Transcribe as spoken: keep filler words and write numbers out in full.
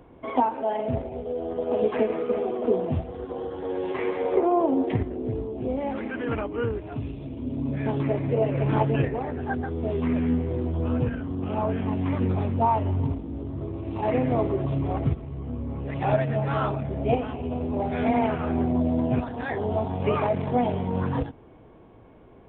Stop by. I just think it's cool. Oh, yeah. I didn't even have food. Sometimes I feel like I'm having to work. I always have to do my diet. I don't know which one. I don't know how today or now. I want to be my friend.